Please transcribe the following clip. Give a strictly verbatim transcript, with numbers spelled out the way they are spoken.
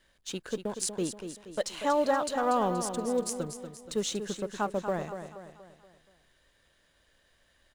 She could not speak, but held out her arms towards them till she could recover breath.